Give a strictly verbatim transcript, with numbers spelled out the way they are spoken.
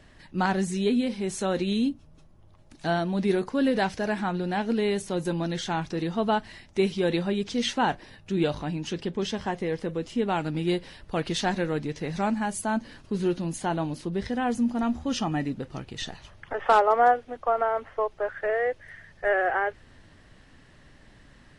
مرضیه حصاری، مدیر کل دفتر حمل و نقل سازمان شهرداری ها و دهیاری های کشور جویا خواهیم شد که پشت خط ارتباطی برنامه پارک شهر رادیو تهران هستند. حضورتون سلام و صبح بخیر عرض میکنم. خوش آمدید به پارک شهر. سلام عرض میکنم، صبح بخیر. از